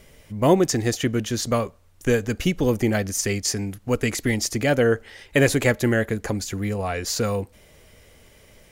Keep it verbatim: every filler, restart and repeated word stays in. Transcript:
moments in history, but just about the, the people of the United States and what they experienced together. And that's what Captain America comes to realize. So